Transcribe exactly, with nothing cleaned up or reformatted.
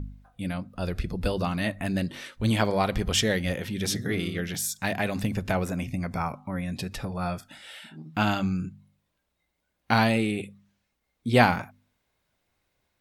you know, other people build on it. And then when you have a lot of people sharing it, if you disagree, you're just, I, I don't think that that was anything about Oriented to Love. Um, I, yeah,